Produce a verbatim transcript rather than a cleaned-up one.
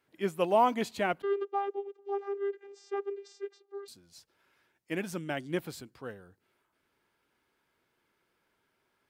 is the longest chapter in the Bible with one hundred seventy-six verses, and it is a magnificent prayer.